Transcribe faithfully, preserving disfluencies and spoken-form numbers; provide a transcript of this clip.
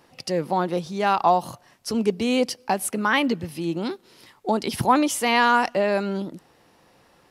wollen wir hier auch zum Gebet als Gemeinde bewegen. Und ich freue mich sehr, ähm,